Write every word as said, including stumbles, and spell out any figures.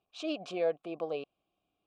She jeered feebly.